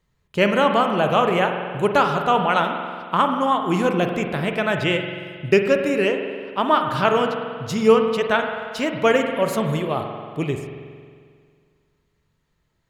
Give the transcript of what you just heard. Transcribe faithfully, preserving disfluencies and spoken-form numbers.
Camera ᱵᱟᱝ ᱞᱟᱜᱟᱣ ᱨᱮᱭᱟᱜ ᱜᱚᱴᱟ ᱦᱟᱛᱟᱣ ᱢᱟᱲᱟᱝ ᱟᱢ ᱱᱚᱶᱟ ᱩᱭᱦᱟᱹᱨ ᱞᱟᱹᱠᱛᱤ ᱛᱟᱦᱮᱸ ᱠᱟᱱᱟ ᱡᱮ ᱰᱟᱹᱠᱟᱹᱛᱤ ᱨᱮ ᱟᱢᱟᱜ ᱜᱷᱟᱨᱚᱸᱡᱽ ᱡᱤᱭᱚᱱ ᱪᱮᱛᱟᱱ ᱪᱮᱫ ᱵᱟᱹᱲᱤᱡ ᱚᱨᱥᱚᱝ ᱦᱩᱭᱩᱜᱼᱟ ᱾ (ᱯᱩᱞᱤᱥ)